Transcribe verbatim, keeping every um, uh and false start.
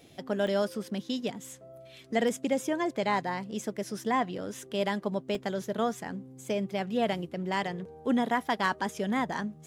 coloreó sus mejillas. La respiración alterada hizo que sus labios, que eran como pétalos de rosa, se entreabrieran y temblaran. Una ráfaga apasionada